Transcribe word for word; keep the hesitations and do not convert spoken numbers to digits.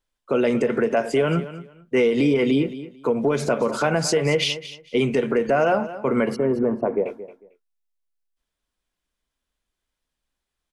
con la interpretación de Eli Eli, compuesta por Hannah Senesh e interpretada por Mercedes Benzaquer.